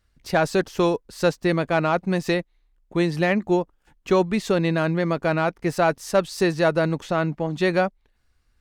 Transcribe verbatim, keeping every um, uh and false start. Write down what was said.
छियासठ सौ सस्ते मकानात में से क्वींसलैंड को चौबीस सौ निन्यानवे मकानात के साथ सबसे ज्यादा नुकसान पहुंचेगा।